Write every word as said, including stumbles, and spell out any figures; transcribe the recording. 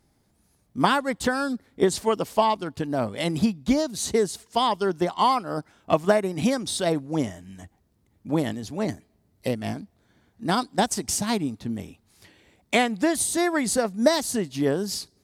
My return is for the Father to know. And he gives his Father the honor of letting him say when. When is when. Amen. Now, that's exciting to me. And this series of messages